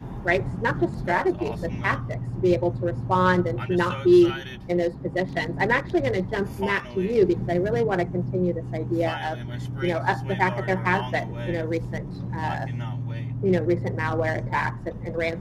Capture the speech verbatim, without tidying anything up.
right? Not just strategies, awesome. but tactics to be able to respond and I'm to not so be excited. in those positions. I'm actually going to jump, Matt, to you because I really want to continue this idea Finally, of, you know, uh, the fact that there has been, the you know, recent, uh, you know, recent malware attacks and, and ransomware.